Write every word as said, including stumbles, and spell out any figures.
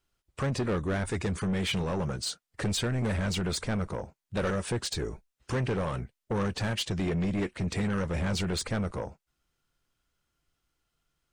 Printed or graphic informational elements, concerning a hazardous chemical, that are affixed to, printed on, or attached to the immediate container of a hazardous chemical.